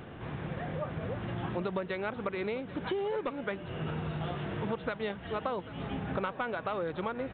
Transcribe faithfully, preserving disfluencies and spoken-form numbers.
Untuk boncengar seperti ini kecil banget footstepnya, nggak tahu kenapa, nggak tahu ya, cuman nih